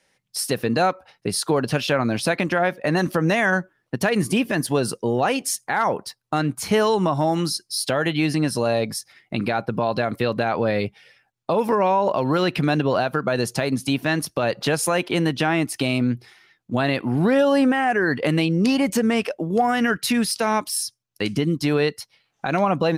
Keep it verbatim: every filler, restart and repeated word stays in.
stiffened up. They scored a touchdown on their second drive. And then from there, the Titans defense was lights out until Mahomes started using his legs and got the ball downfield that way. Overall, a really commendable effort by this Titans defense. But just like in the Giants game, when it really mattered and they needed to make one or two stops, they didn't do it. I don't want to blame